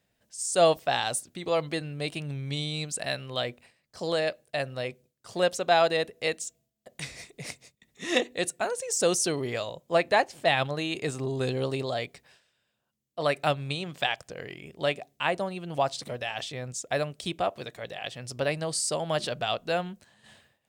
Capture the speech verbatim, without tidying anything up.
so fast. People have been making memes and like clip and like clips about it. It's it's honestly so surreal. Like that family is literally like like a meme factory. Like I don't even watch the Kardashians. I don't keep up with the Kardashians, but I know so much about them.